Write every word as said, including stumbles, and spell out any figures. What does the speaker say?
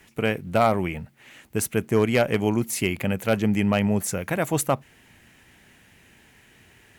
despre Darwin, despre teoria evoluției, că ne tragem din maimuță, care a fost a